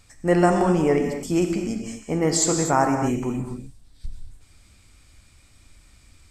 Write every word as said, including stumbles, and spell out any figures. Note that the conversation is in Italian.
nell'ammonire i tiepidi e nel sollevare i deboli.